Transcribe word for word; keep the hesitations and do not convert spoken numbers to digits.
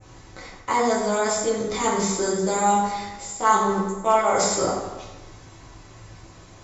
At the same time, the sunflowers